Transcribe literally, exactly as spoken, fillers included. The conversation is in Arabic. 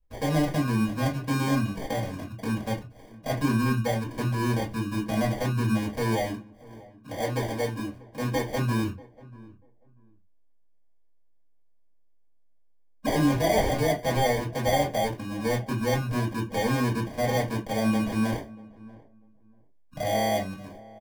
فأنا أحب المزاج كل يوم متفائل كل فجر، أكل جدا بحب إيه لكن كمان أحب الملوخية أوي، بحب الحاجات دي. أنت تحب إيه؟ المزارع هي الطبيعية الطبيعية بتاعتنا اللي هي بتتجد وبتتعمل وبتتحرك والكلام ده.